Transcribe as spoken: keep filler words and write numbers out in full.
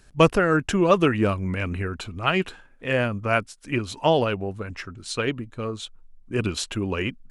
But there are two other young men here tonight, and that is all I will venture to say because it is too late.